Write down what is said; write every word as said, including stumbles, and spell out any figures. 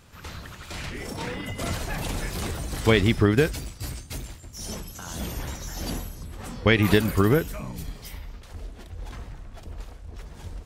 Wait, he proved it? Wait, he didn't prove it?